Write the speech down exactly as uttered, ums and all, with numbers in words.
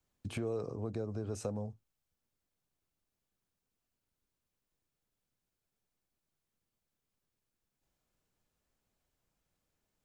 que tu as regardé récemment?